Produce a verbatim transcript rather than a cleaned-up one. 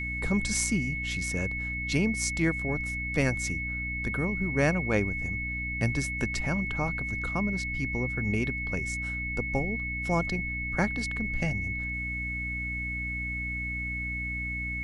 "Come to see," she said, "James Steerforth's Fancy, the girl who ran away with him, and is the town talk of the commonest people of her native place, the bold, flaunting, practised companion